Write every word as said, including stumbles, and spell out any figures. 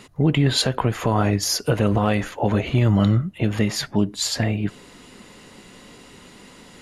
Would you sacrifice the life of a human if this would save